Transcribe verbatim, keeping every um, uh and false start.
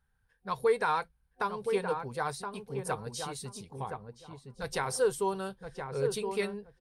那辉达当天的股价是一股涨了七十几块。那假设说呢，呃，今天